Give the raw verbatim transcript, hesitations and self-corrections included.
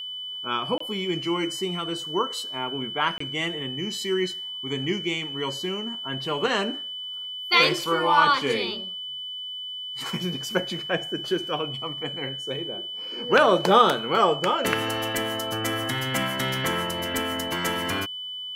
Uh, hopefully you enjoyed seeing how this works. Uh, we'll be back again in a new series with a new game real soon. Until then, thanks, thanks for, for watching. I didn't expect you guys to just all jump in there and say that. Well done, well done.